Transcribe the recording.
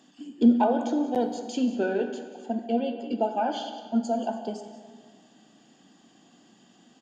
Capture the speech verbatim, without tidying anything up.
Im Auto wird T-Bird von Eric überrascht und soll auf dessen